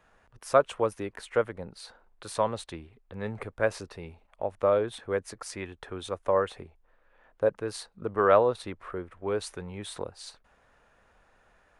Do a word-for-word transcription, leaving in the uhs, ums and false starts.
But such was the extravagance, dishonesty, and incapacity of those who had succeeded to his authority, that this liberality proved worse than useless.